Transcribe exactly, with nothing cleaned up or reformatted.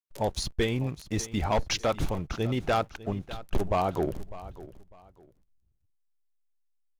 of Spain ist die Hauptstadt von Trinidad und Tobago.